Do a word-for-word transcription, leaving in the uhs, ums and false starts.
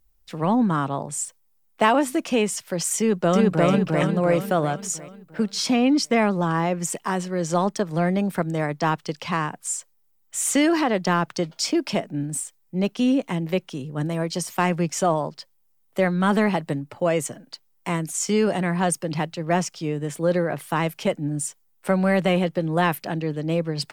role models. That was the case for Sue Bonebrain and Lori Phillips, who changed their lives as a result of learning from their adopted cats. Sue had adopted two kittens, Nikki and Vicky, when they were just five weeks old. Their mother had been poisoned, and Sue and her husband had to rescue this litter of five kittens from where they had been left under the neighbor's